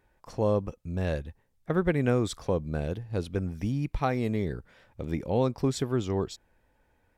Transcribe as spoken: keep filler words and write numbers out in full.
Club Med. Everybody knows Club Med has been the pioneer of the all-inclusive resorts.